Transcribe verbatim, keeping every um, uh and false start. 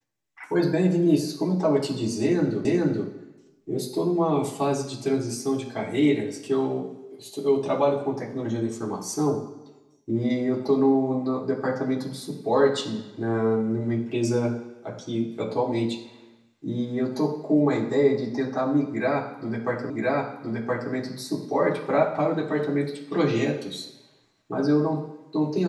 Pois bem, Vinícius, como eu estava te dizendo, dizendo, eu estou numa fase de transição de carreiras que eu, estou- eu trabalho com tecnologia da informação e eu estou no, no departamento de suporte na, numa empresa aqui atualmente. E eu estou com uma ideia de tentar migrar do departamento, migrar do departamento de suporte pra, para o departamento de projetos, mas eu não, não tenho